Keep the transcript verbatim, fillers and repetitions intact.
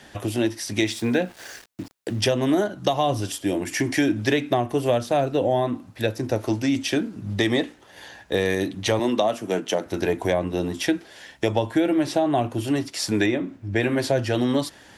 narkozun etkisi geçtiğinde canını daha az acıtıyormuş. Çünkü direkt narkoz verseydi o an platin takıldığı için demir e, canın daha çok acıtacaktı direkt uyandığın için. Ya bakıyorum mesela narkozun etkisindeyim. Benim mesela canım nasıl